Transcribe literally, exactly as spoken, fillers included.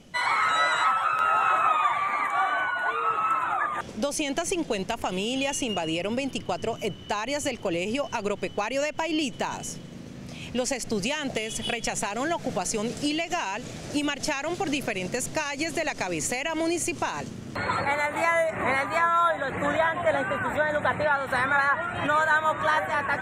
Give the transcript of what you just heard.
doscientas cincuenta familias invadieron veinticuatro hectáreas del Colegio Agropecuario de Pailitas. Los estudiantes rechazaron la ocupación ilegal y marcharon por diferentes calles de la cabecera municipal. En el día de, en el día de hoy, los estudiantes de la institución educativa José María no damos clases hasta